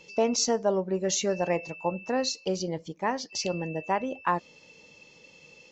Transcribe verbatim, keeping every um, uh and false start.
La defensa de l'obligació de retre comptes és ineficaç si el mandatari ha